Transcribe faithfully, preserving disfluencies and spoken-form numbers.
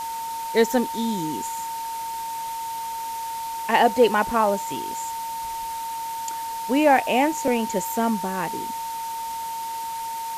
There's some ease. I update my policies. We are answering to somebody.